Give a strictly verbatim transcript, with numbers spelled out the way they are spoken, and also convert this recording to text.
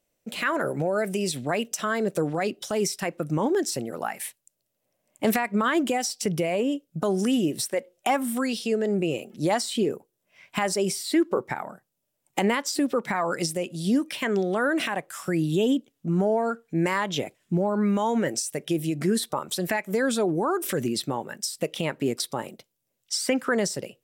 encounter more of these right time at the right place type of moments in your life. In fact, my guest today believes that every human being, yes, you, has a superpower. And that superpower is that you can learn how to create more magic, more moments that give you goosebumps. In fact, there's a word for these moments that can't be explained: synchronicity.